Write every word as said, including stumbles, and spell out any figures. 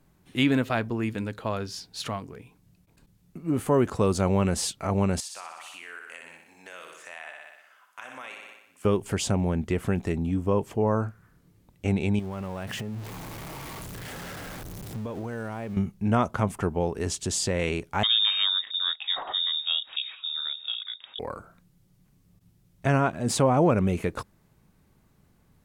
even if I believe in the cause strongly. Before we close, I want to I want to stop here and note that I might vote for someone different than you vote for in any one election. But where I'm not comfortable is to say I or and I and so I want to make a